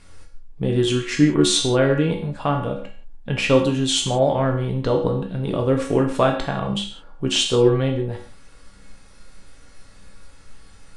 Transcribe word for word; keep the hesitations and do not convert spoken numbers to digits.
made his retreat with celerity and conduct, and sheltered his small army in Dublin and the other fortified towns which still remained in